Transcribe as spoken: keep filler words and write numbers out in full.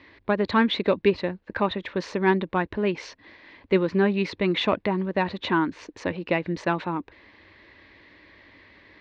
By the time she got better, the cottage was surrounded by police. There was no use being shot down without a chance, so he gave himself up.